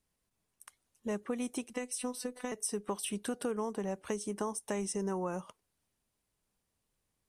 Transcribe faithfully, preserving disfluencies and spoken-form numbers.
La politique d'action secrète se poursuit tout au long de la présidence d'Eisenhower.